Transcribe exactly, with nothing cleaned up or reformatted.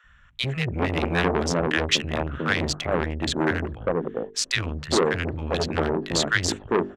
Even admitting that it was an action in the highest degree discreditable, still discreditable is not disgraceful.